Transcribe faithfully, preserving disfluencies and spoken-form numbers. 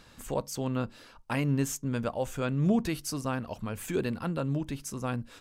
Komfortzone einnisten, wenn wir aufhören, mutig zu sein, auch mal für den anderen mutig zu sein,